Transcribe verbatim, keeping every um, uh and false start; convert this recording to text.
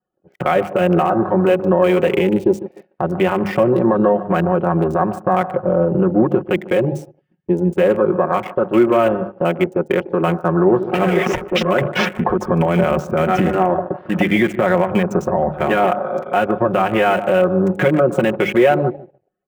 streicht deinen Laden komplett neu oder ähnliches. Also wir haben schon immer noch, ich meine, heute haben wir Samstag, äh, eine gute Frequenz. Wir sind selber überrascht darüber. Da geht es jetzt erst so langsam los. Wir haben jetzt kurz vor neun erst. Ja, die, genau. die, die Riegelsberger wachen jetzt das auf. Ja, ja also von daher ähm, können wir uns da nicht beschweren.